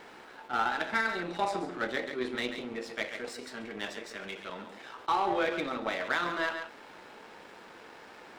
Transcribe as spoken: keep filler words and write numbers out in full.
Uh, an apparently impossible project, who is making the Spectra six hundred S X seventy film, are working on a way around that.